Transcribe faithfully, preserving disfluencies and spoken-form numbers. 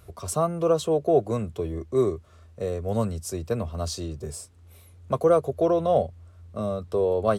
カサンドラ症候群という、えー、ものについての話です。まあ、これは心のうんと、まあ、